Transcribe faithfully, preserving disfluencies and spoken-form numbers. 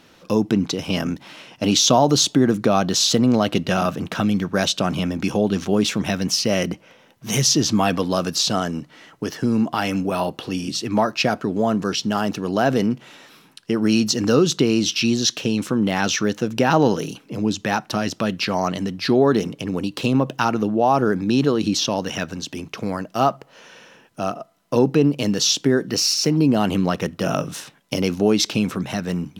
opened to him, and he saw the Spirit of God descending like a dove and coming to rest on him. And behold, a voice from heaven said, "This is my beloved Son, with whom I am well pleased." In Mark chapter one, verse nine through eleven, it reads, "In those days Jesus came from Nazareth of Galilee and was baptized by John in the Jordan. And when he came up out of the water, immediately he saw the heavens being torn up, uh, open, and the Spirit descending on him like a dove. And a voice came from heaven,